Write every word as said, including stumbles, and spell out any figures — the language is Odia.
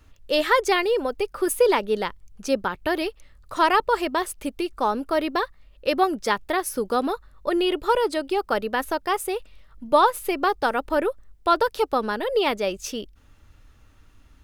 ଏହା ଜାଣି ମୋତେ ଖୁସି ଲାଗିଲା ଯେ ବାଟରେ ଖରାପ ହେବା ସ୍ଥିତି କମ୍ କରିବା ଏବଂ ଯାତ୍ରା ସୁଗମ ଓ ନିର୍ଭରଯୋଗ୍ୟ କରିବା ସକାଶେ ବସ୍ ସେବା ତରଫରୁ ପଦକ୍ଷେପମାନ ନିଆଯାଇଛି।